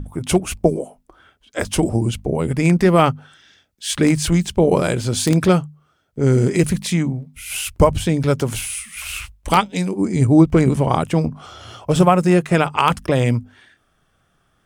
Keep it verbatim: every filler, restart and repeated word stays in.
to spor, altså to hovedspor. Ikke? Det ene, det var Slade Suite-sporet, altså singler, øh, effektive pop-singler, der sprang ind i hovedet på en ud fra radioen. Og så var der det, jeg kalder art glam.